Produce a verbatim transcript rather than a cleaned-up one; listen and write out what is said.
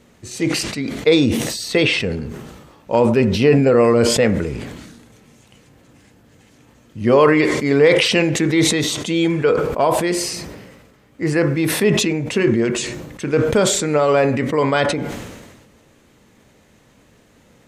sixty-eighth session of the General Assembly. Your election to this esteemed office is a befitting tribute to the personal and diplomatic